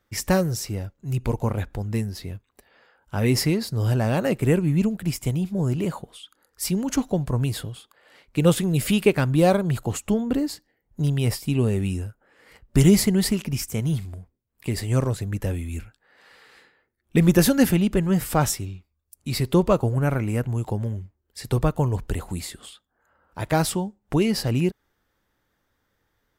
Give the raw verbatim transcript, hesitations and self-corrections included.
distancia ni por correspondencia. A veces nos da la gana de querer vivir un cristianismo de lejos, sin muchos compromisos, que no signifique cambiar mis costumbres ni mi estilo de vida. Pero ese no es el cristianismo que el Señor nos invita a vivir. La invitación de Felipe no es fácil y se topa con una realidad muy común. Se topa con los prejuicios. ¿Acaso puede salir